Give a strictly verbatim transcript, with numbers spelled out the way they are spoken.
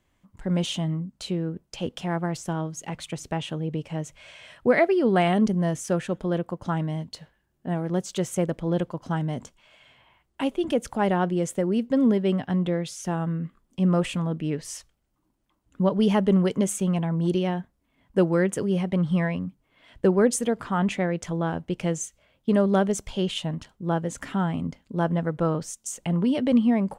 permission to take care of ourselves extra specially, because wherever you land in the social political climate, or let's just say the political climate, I think it's quite obvious that we've been living under some emotional abuse. What we have been witnessing in our media, the words that we have been hearing, the words that are contrary to love, because, you know, love is patient, love is kind, love never boasts. And we have been hearing